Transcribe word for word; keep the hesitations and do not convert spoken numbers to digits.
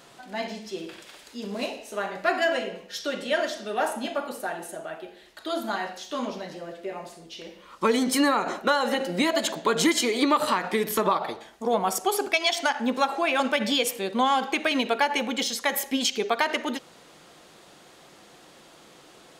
на детей. И мы с вами поговорим, что делать, чтобы вас не покусали собаки. Кто знает, что нужно делать в первом случае? Валентина, надо взять веточку, поджечь и махать перед собакой. Рома, способ, конечно, неплохой, и он подействует. Но ты пойми, пока ты будешь искать спички, пока ты будешь...